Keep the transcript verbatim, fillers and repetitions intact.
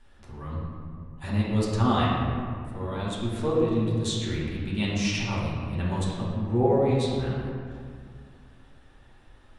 the room, and it was time, for as we floated into the street, he began shouting in a most uproarious manner.